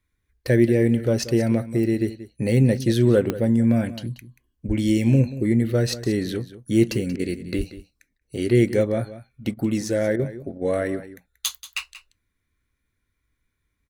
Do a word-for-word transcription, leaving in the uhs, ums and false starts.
Ttabi lya yunivasite ya Makerere naye nakizuula luvannyuma nti buli emu ku yunivasite ezo yeetengeredde era egaba diguli zaayo ku bwayo.